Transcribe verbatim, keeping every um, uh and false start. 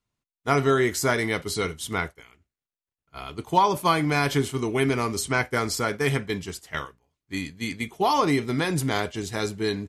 Not a very exciting episode of SmackDown. Uh, the qualifying matches for the women on the SmackDown side, they have been just terrible. The, the, the quality of the men's matches has been